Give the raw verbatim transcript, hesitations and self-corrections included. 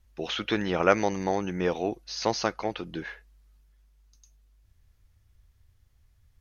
Pour soutenir l'amendement numéro cent cinquante-deux.